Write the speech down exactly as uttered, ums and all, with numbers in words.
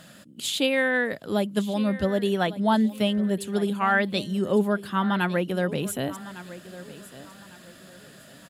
share like the vulnerability, like one thing that's really hard that you overcome on a regular basis?